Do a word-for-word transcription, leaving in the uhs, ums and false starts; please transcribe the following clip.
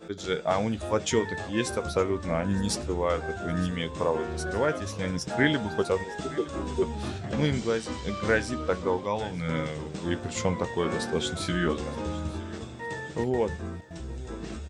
А у них в отчетах есть абсолютно, они не скрывают этого, не имеют права это скрывать. Если они скрыли бы, хоть одну скрыли бы, ну им грозит, грозит тогда уголовное, и причем такое достаточно серьезное. Вот.